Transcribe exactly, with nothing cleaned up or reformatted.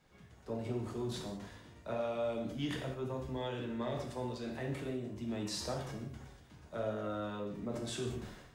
dan heel groot staan. Uh, hier hebben we dat maar in de mate van, er zijn enkelingen die mij starten uh, met een soort